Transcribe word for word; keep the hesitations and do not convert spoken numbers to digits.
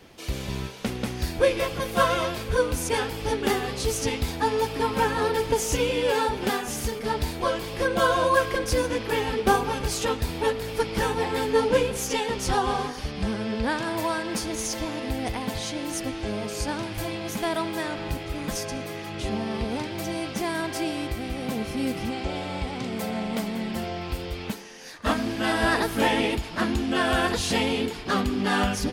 We got the fire, who's got the majesty? I look around at the sea of last and come. Welcome, oh, welcome to the grand ball where the strong run for cover and the weak stand tall. None I want to scatter ashes, but there's some things that'll melt the plastic. Try and dig down deeper if you can. I'm not afraid, I'm not ashamed, I'm not